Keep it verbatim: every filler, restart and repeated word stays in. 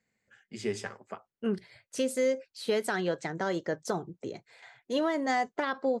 一些想法。嗯，其实学长有讲到一个重点，因为呢，大部